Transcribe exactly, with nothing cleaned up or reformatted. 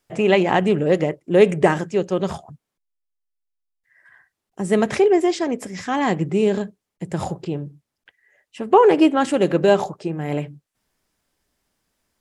ליעד אם לא, הגד, לא הגדרתי אותו נכון. אז זה מתחיל בזה שאני צריכה להגדיר את החוקים. עכשיו בואו נגיד משהו לגבי החוקים האלה.